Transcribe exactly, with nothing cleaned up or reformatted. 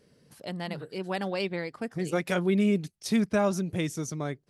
and then it, it went away very quickly. He's like, uh, we need two thousand pesos. I'm like,